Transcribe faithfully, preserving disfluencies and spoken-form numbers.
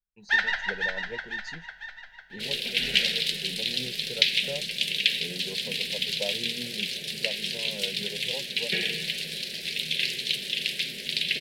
une saison, tu vas aller avoir un vrai collectif. Et moi, cette année, j'ai bien aimé aussi tout ça. Et il doit faire un peu Paris, les petits Parisiens de référence, tu vois.